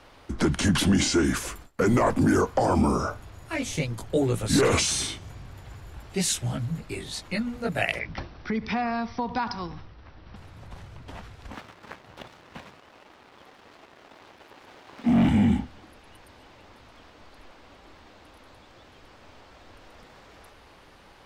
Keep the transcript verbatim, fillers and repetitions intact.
that keeps me safe, and not mere armor. I think all of us... Yes! This one is in the bag. Prepare for battle. Mm-hmm.